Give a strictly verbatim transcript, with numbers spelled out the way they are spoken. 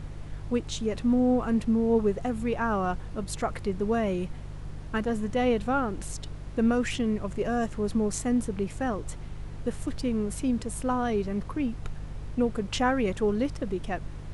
which yet more and more with every hour obstructed the way, and as the day advanced, the motion of the earth was more sensibly felt, the footing seemed to slide and creep, nor could chariot or litter be kept